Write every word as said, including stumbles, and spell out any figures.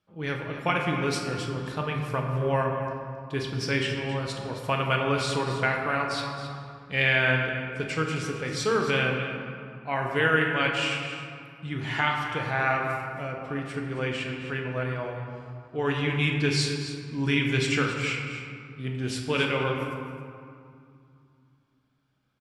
We have quite a few listeners who are coming from more dispensationalist or fundamentalist sort of backgrounds, and the churches that they serve in are very much, you have to have a pre-tribulation, pre-millennial, or you need to leave this church. You need to split it over